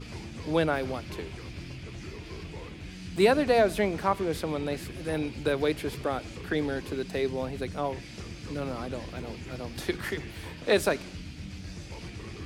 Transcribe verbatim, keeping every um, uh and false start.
when I want to. The other day I was drinking coffee with someone. They then the waitress brought creamer to the table, and he's like, "Oh, no, no, I don't, I don't, I don't do creamer." It's like,